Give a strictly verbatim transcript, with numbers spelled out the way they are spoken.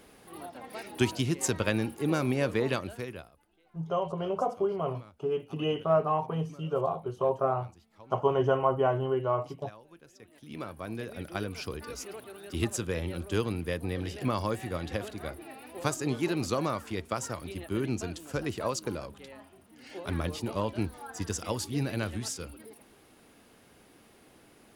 Durch die Hitze brennen immer mehr Wälder und Felder ab. Então, também nunca fui, mano. Queria, queria ir para dar uma conhecida lá. O pessoal tá, tá planejando uma viagem legal aqui. Ich glaube, dass der Klimawandel an allem schuld ist. Die Hitzewellen und Dürren werden nämlich immer häufiger und heftiger. Fast in jedem Sommer fehlt Wasser und die Böden sind völlig ausgelaugt. An manchen Orten sieht es aus wie in einer Wüste.